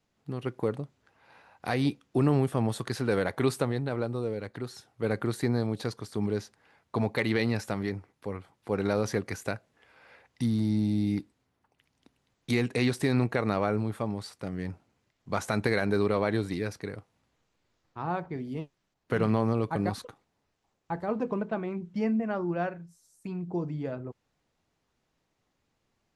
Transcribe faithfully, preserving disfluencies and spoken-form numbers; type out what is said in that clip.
no recuerdo. Hay uno muy famoso que es el de Veracruz también, hablando de Veracruz. Veracruz tiene muchas costumbres como caribeñas también, por, por el lado hacia el que está. Y, y el- ellos tienen un carnaval muy famoso también. Bastante grande, dura varios días, creo. Ah, qué bien. Pero no, no lo Acá, conozco. acá los de Colombia también tienden a durar cinco días.